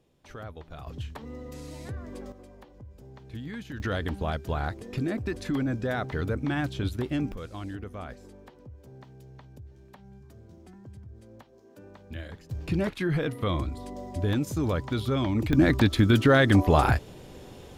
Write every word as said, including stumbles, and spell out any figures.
Travel pouch. To use your Dragonfly Black, connect it to an adapter that matches the input on your device. Next, connect your headphones. Then select the zone connected to the Dragonfly.